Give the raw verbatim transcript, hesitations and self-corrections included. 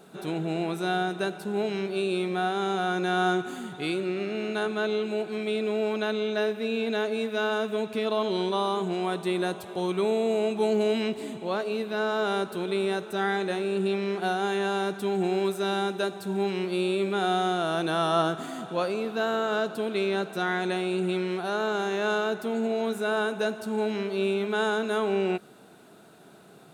زادتهم إيمانا إنما المؤمنون الذين إذا ذكر الله وجلت قلوبهم وإذا تليت عليهم آياته زادتهم إيمانا وإذا تليت عليهم آياته زادتهم إيمانا